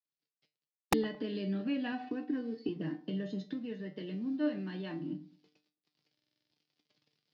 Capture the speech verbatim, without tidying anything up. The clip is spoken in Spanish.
La telenovela fue producida en los estudios de Telemundo en Miami.